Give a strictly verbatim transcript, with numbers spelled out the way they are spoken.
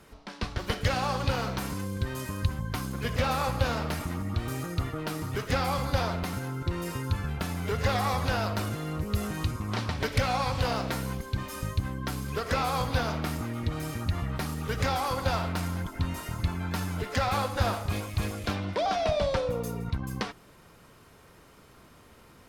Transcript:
The governor, the governor, the governor, the governor, the governor, the governor, the governor, the governor.